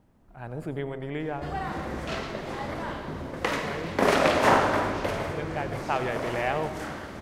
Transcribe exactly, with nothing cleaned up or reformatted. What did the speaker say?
อ่านหนังสือพิมพ์วันนี้หรือยังเรื่องกลายเป็นข่าวใหญ่ไปแล้ว